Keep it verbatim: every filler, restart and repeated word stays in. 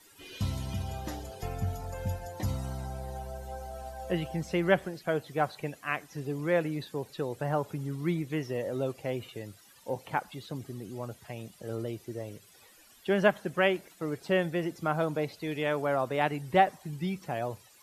As you can see, reference photographs can act as a really useful tool for helping you revisit a location or capture something that you want to paint at a later date. Join us after the break for a return visit to my home-based studio, where I'll be adding depth and detail